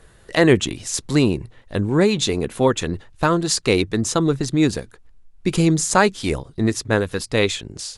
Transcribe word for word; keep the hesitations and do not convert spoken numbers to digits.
Energy, spleen, and raging at fortune found escape in some of his music, became psychial in its manifestations.